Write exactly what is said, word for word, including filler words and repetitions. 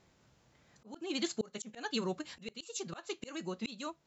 Водные виды спорта. Чемпионат Европы две тысячи двадцать первый год. Видео.